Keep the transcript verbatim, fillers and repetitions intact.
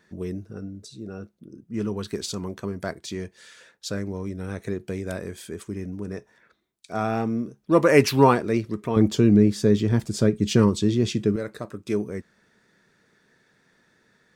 win, and you know you'll always get someone coming back to you saying, well, you know, how could it be that if if we didn't win it? Um, Robert Edge rightly replying to me says you have to take your chances. Yes, you do. We had a couple of gilt edge